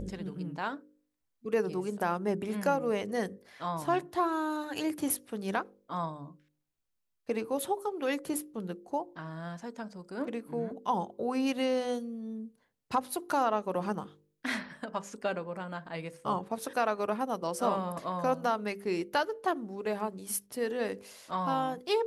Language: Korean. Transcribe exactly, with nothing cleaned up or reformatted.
전체를 음, 음, 음. 녹인다. 물에다 이렇게 녹인 있어. 다음에 음, 밀가루에는 어, 설탕 일 티스푼이랑 어. 그리고 소금도 일 티스푼 넣고 아, 설탕, 소금. 그리고 음. 어 오일은 밥숟가락으로 하나. 밥숟가락으로 하나. 어, 알겠어. 밥숟가락으로 하나 어, 넣어서 그런 어, 다음에 그 따뜻한 물에 한 이스트를 한 어.